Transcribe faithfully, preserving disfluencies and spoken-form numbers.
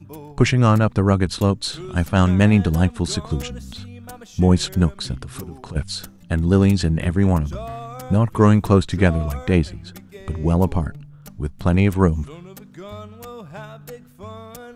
Pushing on up the rugged slopes, I found many delightful seclusions, moist nooks at the foot of cliffs, and lilies in every one of them, not growing close together like daisies, but well apart, with plenty of room